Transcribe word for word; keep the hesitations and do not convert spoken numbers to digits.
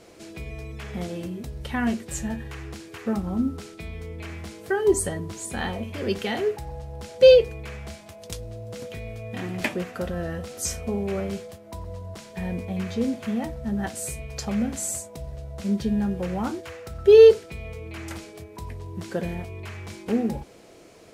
a character from Frozen. So here we go. Beep! And we've got a toy um, engine here, and that's Thomas, engine number one. Beep! We've got a, ooh,